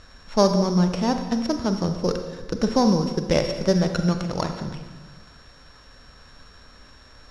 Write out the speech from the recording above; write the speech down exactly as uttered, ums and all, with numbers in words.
Followed them on my cab and sometimes on foot, but the former was the best, for then they could not get away from me.